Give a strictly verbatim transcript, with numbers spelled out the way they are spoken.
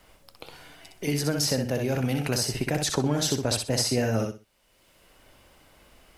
Ells van ser anteriorment classificats com una subespècie del